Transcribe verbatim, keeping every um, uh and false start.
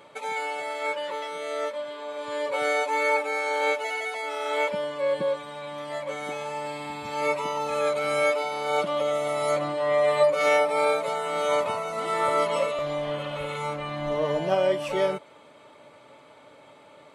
我乃宣